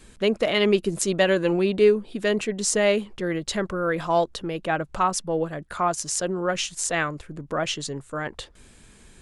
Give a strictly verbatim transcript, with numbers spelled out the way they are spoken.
"Think the enemy can see better than we do?" he ventured to say, during a temporary halt to make out if possible what had caused the sudden rush of sound through the bushes in front.